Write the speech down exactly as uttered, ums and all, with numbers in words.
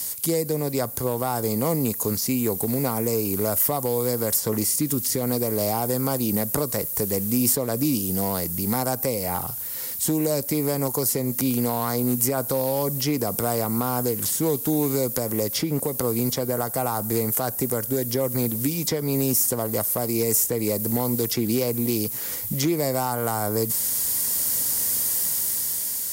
chiedono di approvare in ogni consiglio comunale il favore verso l'istituzione delle aree marine protette dell'isola di Rino e di Maratea. Sul Tirreno Cosentino ha iniziato oggi da Praia a Mare il suo tour per le cinque province della Calabria. Infatti per due giorni il vice ministro agli affari esteri Edmondo Cirielli girerà la regione.